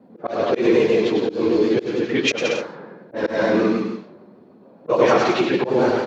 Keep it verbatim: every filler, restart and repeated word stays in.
Private cleaning is also a really good future. Um, but we have to keep it going.